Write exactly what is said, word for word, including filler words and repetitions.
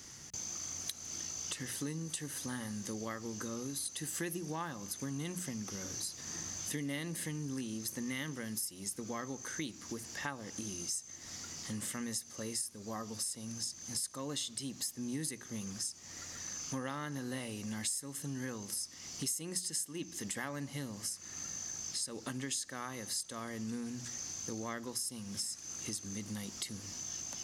Turflin, Turflan, the warble goes to frithy wilds where Ninfrin grows. Through Nanfrin leaves the Nambron sees the warble creep with pallor ease. And from his place the warble sings, in skullish deeps the music rings. Moran alay, nar Silthan rills, he sings to sleep the Drowlin hills. So under sky of star and moon, the warble sings his midnight tune.